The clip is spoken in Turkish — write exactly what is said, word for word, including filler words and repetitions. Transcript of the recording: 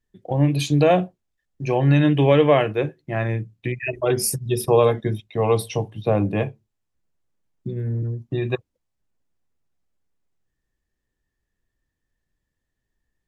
Onun dışında John Lennon duvarı vardı. Yani dünya barış simgesi olarak gözüküyor. Orası çok güzeldi. Hmm, bir de